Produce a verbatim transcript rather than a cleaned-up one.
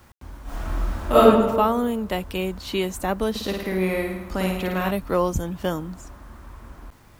In the following decade she established a career playing dramatic roles in films.